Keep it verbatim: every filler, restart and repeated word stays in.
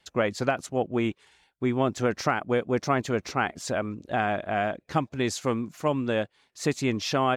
It's great. So that's what we we want to attract. We're we're trying to attract um, uh, uh, companies from from the city and shire